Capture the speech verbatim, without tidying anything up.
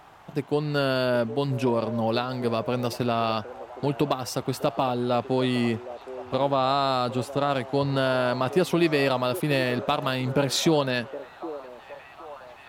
con eh, Buongiorno. Lang va a prendersela molto bassa questa palla, poi prova a giostrare con eh, Mattias Oliveira, ma alla fine il Parma è in pressione